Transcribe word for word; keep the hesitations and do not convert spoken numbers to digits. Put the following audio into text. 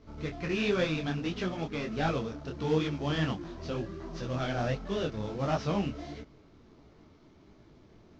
que escribe y me han dicho como que diálogo, esto estuvo bien bueno. So, se los agradezco de todo corazón.